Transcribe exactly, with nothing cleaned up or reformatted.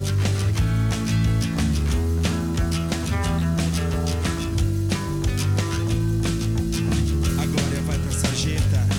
Agora vai pra sarjeta.